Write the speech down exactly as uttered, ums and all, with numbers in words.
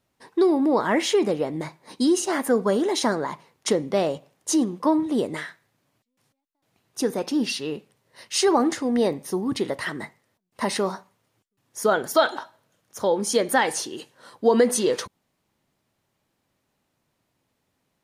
怒目而视的人们一下子围了上来，准备进攻列那。就在这时，狮王出面阻止了他们。他说：算了算了，从现在起，我们解除